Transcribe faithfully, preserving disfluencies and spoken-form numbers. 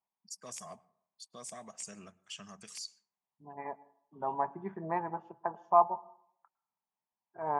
استصعب استصعب احسن لك عشان هتخسر. ما هي لو ما تيجي في دماغي بس الحاجة الصعبة. آه